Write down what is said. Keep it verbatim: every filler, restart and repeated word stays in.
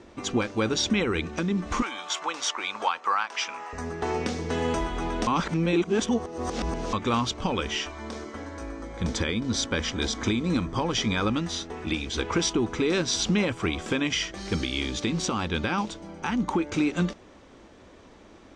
It's wet weather smearing and improves windscreen wiper action. A glass polish. Contains specialist cleaning and polishing elements, leaves a crystal clear, smear-free finish, can be used inside and out, and quickly and